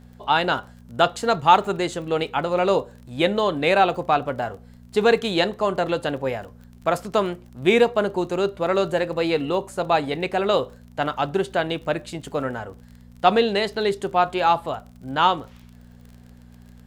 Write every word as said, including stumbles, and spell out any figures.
ఆయన దక్షిణ భారతదేశంలోని అడవులలో ఎన్నో నేరాలకు పాల్పడ్డారు. చివరికి ఎన్కౌంటర్లో చనిపోయారు. ప్రస్తుతం వీరప్పన్ కూతురు త్వరలో జరగబోయే లోక్సభ ఎన్నికలలో తన అదృష్టాన్ని పరీక్షించుకోనున్నారు. Tamil Nationalist party of NAM